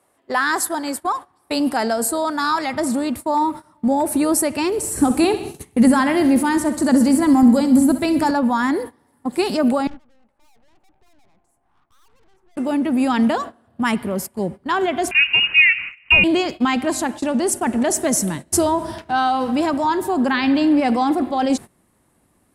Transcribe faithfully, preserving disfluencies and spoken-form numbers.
Last one is for pink color. So now let us do it for more few seconds. Okay, it is already refined structure, that is the reason I am not going. This is the pink color one. Okay, you are going to you are going to view under microscope. Now let us in the microstructure of this particular specimen. So uh, we have gone for grinding, we have gone for polish.